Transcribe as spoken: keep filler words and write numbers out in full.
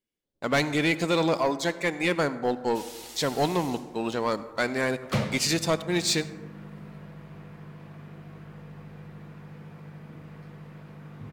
Ya ben geriye kadar al alacakken niye ben bol bol gideceğim? Onunla mı mutlu olacağım abi? Ben yani geçici tatmin için